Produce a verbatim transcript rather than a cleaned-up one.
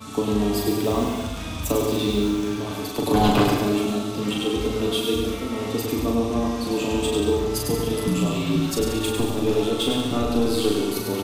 Koniem swój plan. Cały tydzień spokojnie pracowaliśmy nad tym, żeby ten mecz wygrać. To jest planowa, złożoność tego sportu jest duża i chcę mieć wpływ na wiele rzeczy, ale to jest żywy sport.